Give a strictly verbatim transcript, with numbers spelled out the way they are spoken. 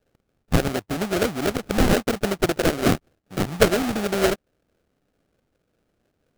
அவங்க துணிகளை உலகத்துல ஏற்படுத்தி கொடுக்குறாங்க. நம்பவே முடியலையே.